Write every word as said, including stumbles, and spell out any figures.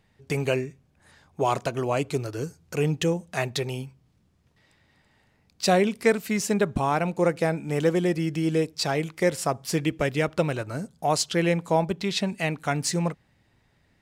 തിങ്കൾ. വാർത്തകൾ വായിക്കുന്നത് റിൻറ്റോ ആന്റണി. ചൈൽഡ് കെയർ ഫീസിന്റെ ഭാരം കുറയ്ക്കാൻ നിലവിലെ രീതിയിലെ child care subsidy പര്യാപ്തമല്ലെന്ന് Australian competition and consumer